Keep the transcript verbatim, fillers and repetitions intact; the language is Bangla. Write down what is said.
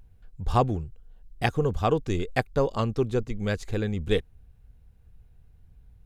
ভাবুন, এখনো ভারতে একটাও আন্তর্জাতিক ম্যাচ খেলেনি ব্রেট